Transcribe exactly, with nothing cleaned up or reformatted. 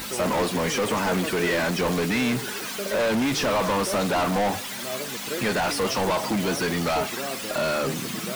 مثلا آزمایشات رو همینطوری انجام بدین، می چقدر مثلا در ماه یا در سال شما باید پول بذارین و